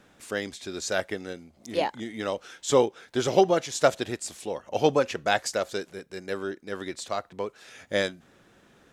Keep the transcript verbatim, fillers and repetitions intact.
frames to the second, and you, yeah. you, you know, so there's a whole bunch of stuff that hits the floor, a whole bunch of back stuff that, that, that never never gets talked about, and